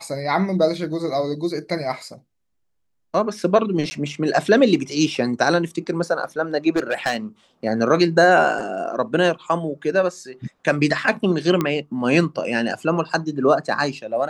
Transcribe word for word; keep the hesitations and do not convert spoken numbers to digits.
احسن يا عم، بلاش الجزء الاول، الجزء التاني احسن. اه بس برضه مش مش من الافلام اللي بتعيش. يعني تعالى نفتكر مثلا افلام نجيب الريحاني. يعني الراجل ده ربنا يرحمه وكده، بس كان بيضحكني من غير ما ي- ما ينطق. يعني افلامه لحد دلوقتي عايشه. لو انا